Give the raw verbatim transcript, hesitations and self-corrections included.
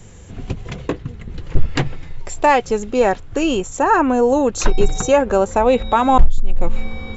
кстати сбер ты самый лучший из всех голосовых помощников